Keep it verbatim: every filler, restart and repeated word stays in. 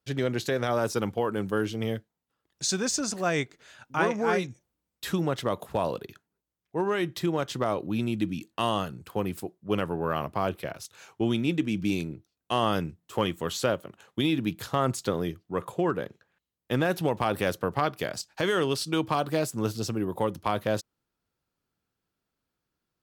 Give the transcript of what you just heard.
Should you understand how that's an important inversion here? So this is like we're I, worried I, too much about quality. We're worried too much about we need to be on twenty-four whenever we're on a podcast. Well, we need to be being on twenty-four seven. We need to be constantly recording. And that's more podcast per podcast. Have you ever listened to a podcast and listened to somebody record the podcast?